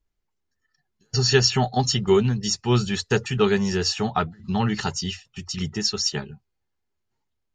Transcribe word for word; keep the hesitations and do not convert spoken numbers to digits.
L'association Antigone dispose du statut d'organisation à but non lucratif d'utilité sociale.